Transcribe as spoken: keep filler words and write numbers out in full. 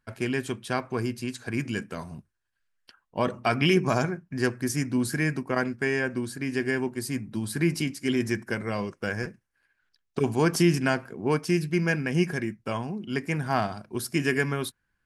अकेले चुपचाप वही चीज खरीद लेता हूँ। और अगली बार जब किसी दूसरे दुकान पे या दूसरी जगह वो किसी दूसरी चीज के लिए जिद कर रहा होता है, तो वो चीज ना वो चीज भी मैं नहीं खरीदता हूँ, लेकिन हाँ उसकी जगह मैं